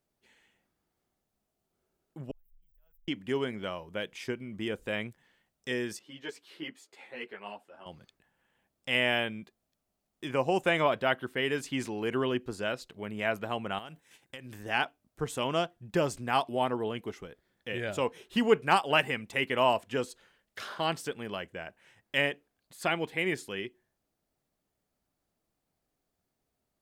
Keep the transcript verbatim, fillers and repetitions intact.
What he does keep doing, though, that shouldn't be a thing, is he just keeps taking off the helmet. And the whole thing about Doctor Fate is he's literally possessed when he has the helmet on, and that persona does not want to relinquish it. Yeah. So he would not let him take it off just constantly like that. And simultaneously,